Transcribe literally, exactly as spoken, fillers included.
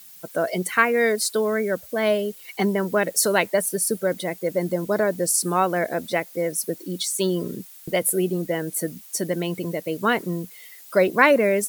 the entire story or play, and then what, so like that's the super objective, and then what are the smaller objectives with each scene that's leading them to to the main thing that they want. And great writers